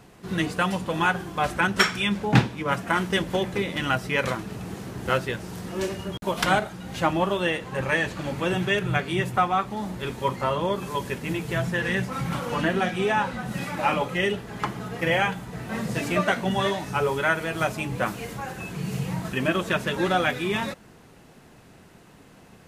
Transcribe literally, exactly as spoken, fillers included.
Necesitamos tomar bastante tiempo y bastante enfoque en la sierra. Gracias. Cortar chamorro de, de res. Como pueden ver, la guía está abajo. El cortador lo que tiene que hacer es poner la guía a lo que él crea, se sienta cómodo a lograr ver la cinta. Primero se asegura la guía.